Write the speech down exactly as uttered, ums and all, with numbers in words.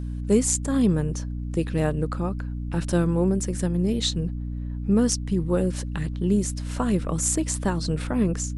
"This diamond," declared Lecoq, after a moment's examination, "must be worth at least five or six thousand francs."